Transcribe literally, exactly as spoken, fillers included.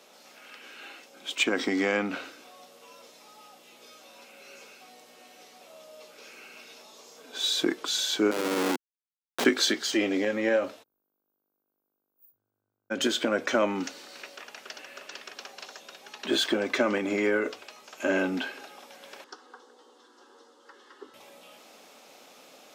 Let's check again. Six, uh, six sixteen again, yeah. I'm just going to come, just going to come in here and